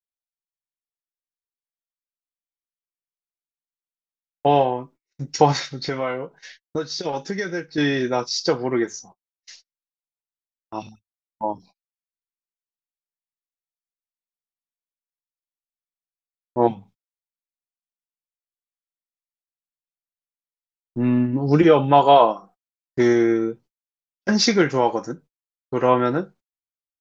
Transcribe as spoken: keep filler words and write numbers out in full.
어, 도와줘, 제발요. 너 진짜 어떻게 해야 될지 나 진짜 모르겠어. 아, 어, 어. 음, 우리 엄마가 그 한식을 좋아하거든? 그러면은